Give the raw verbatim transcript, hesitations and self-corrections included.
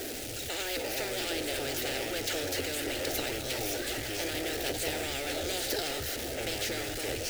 I, from what I know is that we're told to go and make disciples, and I know that there are a lot of matriarchal